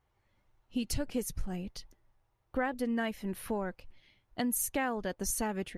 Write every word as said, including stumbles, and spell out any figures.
He took his plate, grabbed a knife and fork, and scowled at the savagery